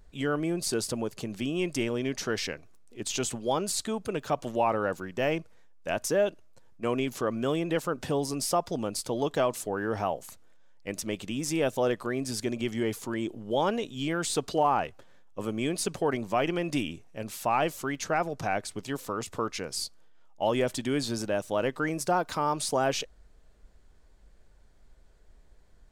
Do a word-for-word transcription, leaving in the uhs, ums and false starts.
your immune system with convenient daily nutrition. It's just one scoop in a cup of water every day. That's it. No need for a million different pills and supplements to look out for your health. And to make it easy, Athletic Greens is going to give you a free one-year supply of immune-supporting vitamin D and five free travel packs with your first purchase. All you have to do is visit athletic greens dot com slash